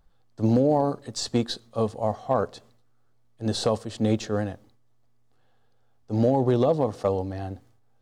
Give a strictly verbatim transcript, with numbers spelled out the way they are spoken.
the more it speaks of our heart and the selfish nature in it. The more we love our fellow man,